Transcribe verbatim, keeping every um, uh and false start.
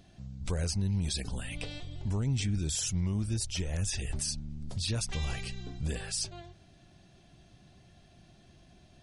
Bresnan Music Link brings you the smoothest jazz hits, just like this.